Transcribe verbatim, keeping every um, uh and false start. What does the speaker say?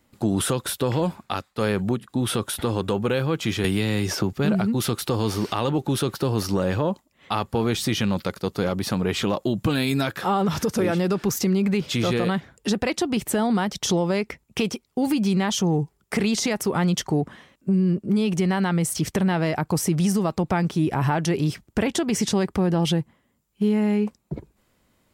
kúsok z toho a to je buď kúsok z toho dobrého, čiže jej super, mm-hmm. a kúsok z toho zl- alebo kúsok z toho zlého a povieš si, že no tak toto ja by som riešila úplne inak. Áno, toto Víš? ja nedopustím nikdy. Čiže... Toto ne. Že prečo by chcel mať človek, keď uvidí našu kríčiacu Aničku niekde na námestí v Trnave, ako si vyzúva topánky a hádže ich, prečo by si človek povedal, že jej...